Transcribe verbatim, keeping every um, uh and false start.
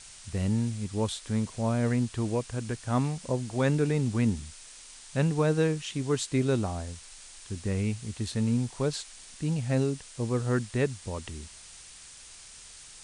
Then it was to inquire into what had become of Gwendoline Wynn, and whether she were still alive. Today it is an inquest being held over her dead body.